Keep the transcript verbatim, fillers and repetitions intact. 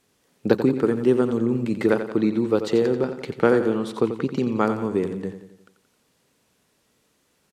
da cui pendevano lunghi grappoli d'uva acerba che parevano scolpiti in marmo verde.